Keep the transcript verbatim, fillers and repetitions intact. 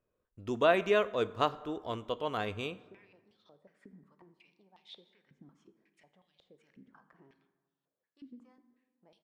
ডুবাই দিয়াৰ অভ্যাসটো অন্তত নাইহে